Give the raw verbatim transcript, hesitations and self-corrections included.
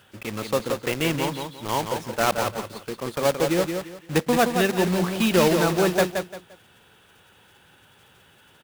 que nosotros tenemos, ¿no? Presentada por el conservatorio, después va a tener como un giro, una vuelta